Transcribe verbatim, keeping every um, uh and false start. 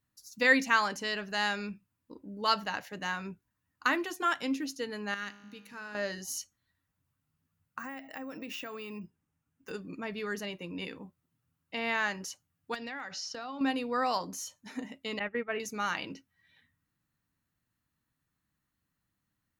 It's very talented of them. Love that for them. I'm just not interested in that because I I wouldn't be showing the, my viewers anything new. And when there are so many worlds in everybody's mind,